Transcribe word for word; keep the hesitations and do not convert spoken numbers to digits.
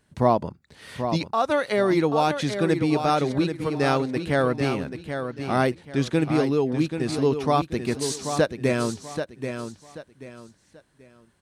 Problem. Problem. The other area to watch is going to be about a week from now in the Caribbean. In the Caribbean. All right, there's going to be a little weakness, a little trough that gets set down, set down, set down, set down.